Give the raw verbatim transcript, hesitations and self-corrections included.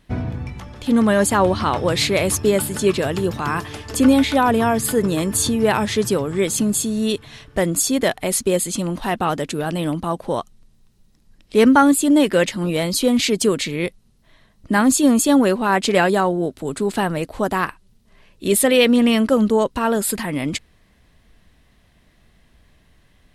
听众朋友下午好，我是 S B S 记者丽华。今天是二零二四年七月二十九日星期一。本期的 S B S 新闻快报的主要内容包括：联邦新内阁成员宣誓就职，囊性纤维化治疗药物补助范围扩大，以色列命令更多巴勒斯坦人